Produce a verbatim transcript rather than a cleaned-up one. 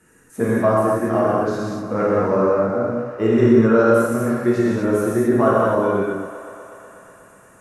Senin bahsettiğin arkadaşın örnek olarak elli bin lira arasında kırk beş bin lirasıyla bir hayvan alabilir.